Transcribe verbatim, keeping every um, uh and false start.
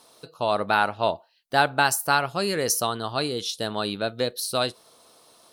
کاربرها در بسترهای رسانه‌های اجتماعی و وبسایت